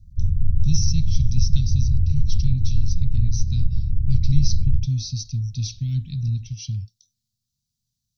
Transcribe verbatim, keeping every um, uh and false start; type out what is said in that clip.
This section discusses attack strategies against the McLeish cryptosystem described in the literature.